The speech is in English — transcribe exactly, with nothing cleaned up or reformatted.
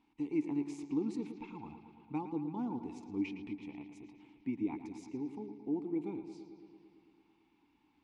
There is an explosive power about the mildest motion picture exit, be the actor skillful or the reverse.